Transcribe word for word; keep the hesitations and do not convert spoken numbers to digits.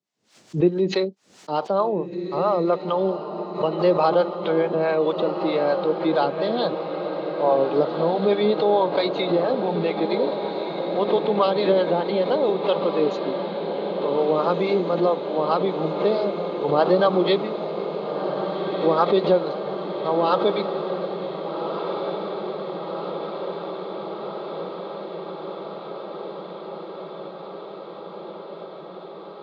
दिल्ली से आता हूँ, हाँ, लखनऊ वंदे भारत ट्रेन है वो चलती है तो फिर आते हैं। और लखनऊ में भी तो कई चीज़ें हैं घूमने के लिए। वो तो तुम्हारी राजधानी है ना उत्तर प्रदेश की, तो वहाँ भी मतलब वहाँ भी घूमते हैं, घुमा देना मुझे भी। वहाँ पे जग हाँ, वहाँ पे भी।